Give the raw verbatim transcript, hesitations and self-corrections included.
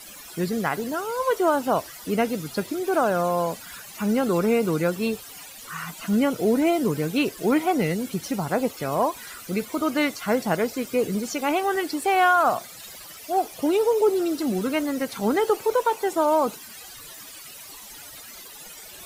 요즘 날이 너무 좋아서 일하기 무척 힘들어요. 작년 올해의 노력이 아, 작년 올해의 노력이 올해는 빛을 발하겠죠. 우리 포도들 잘 자랄 수 있게 은지씨가 행운을 주세요. 어, 공일공구님인지 모르겠는데 전에도 포도밭에서